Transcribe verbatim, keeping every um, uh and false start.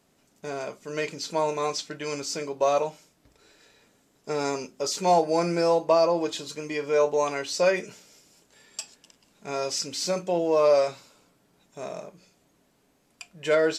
uh, for making small amounts for doing a single bottle. Um, a small one mil bottle, which is going to be available on our site. Uh, some simple uh, uh, jars